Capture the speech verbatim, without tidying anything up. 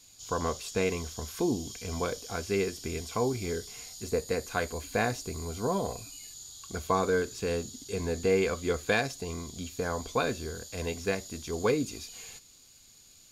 from abstaining from food. And what Isaiah is being told here is that that type of fasting was wrong. The Father said, in the day of your fasting, ye found pleasure and exacted your wages.